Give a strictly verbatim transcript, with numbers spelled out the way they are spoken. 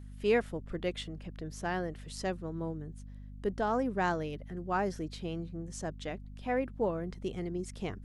fearful prediction kept him silent for several moments, but Dolly rallied and, wisely changing the subject, carried war into the enemy's camp